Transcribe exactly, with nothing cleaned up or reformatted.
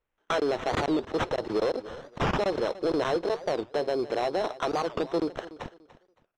En la façana posterior s'obre una altra porta d'entrada amb arc apuntat.